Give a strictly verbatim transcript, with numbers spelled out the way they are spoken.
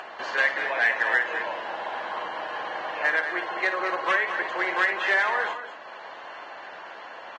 Second, thank you, Richard. And if we can get a little break between rain showers.